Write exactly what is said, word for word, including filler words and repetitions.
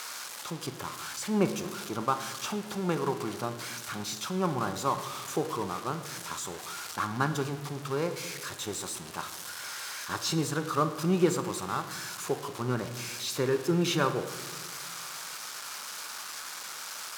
통기타, 생맥주, 이른바 청통맥으로 불리던 당시 청년 문화에서 포크 음악은 다소 낭만적인 풍토에 갇혀 있었습니다. 아치니스는 그런 분위기에서 벗어나 포크 본연의 시대를 응시하고